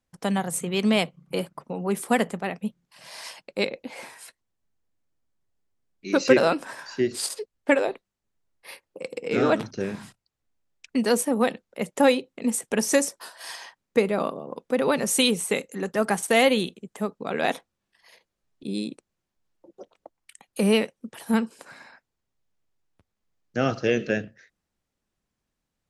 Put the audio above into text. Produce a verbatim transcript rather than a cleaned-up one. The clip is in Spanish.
Están a recibirme es como muy fuerte para mí. Eh, Y sí, perdón, sí, perdón. Eh, no, no bueno, está bien. entonces, bueno, estoy en ese proceso, pero, pero bueno, sí, se- lo tengo que hacer y, y tengo que volver. Y, eh, perdón, No, está bien, está bien.